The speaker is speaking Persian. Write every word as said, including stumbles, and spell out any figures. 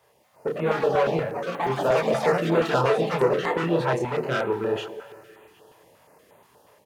پیاده‌روی کشورها سطح یا جهازی که باید کلی هزینه کرد و بهش